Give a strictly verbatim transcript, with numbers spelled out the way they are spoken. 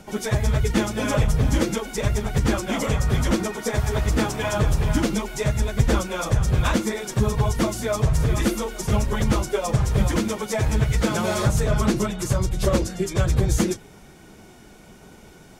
What you acting like it down now? You know you acting like it down now. You know what you acting like it down now. You know you acting like it down now. I dare the club on Fox, yo. This flow is gon' bring out though. You know what you acting like it down now. Now when I say I wanna run it, cause I'm in control. Hitting on it, gonna see it.